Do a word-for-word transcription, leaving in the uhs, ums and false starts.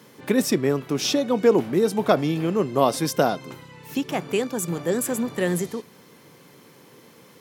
Crescimento chegam pelo mesmo caminho no nosso estado. Fique atento às mudanças no trânsito